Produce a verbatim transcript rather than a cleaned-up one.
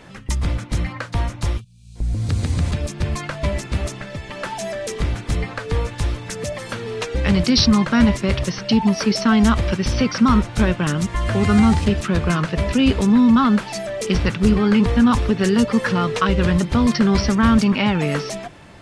An additional benefit for students who sign up for the six-month program, or the monthly program for three or more months, is that we will link them up with a local club either in the Bolton or surrounding areas.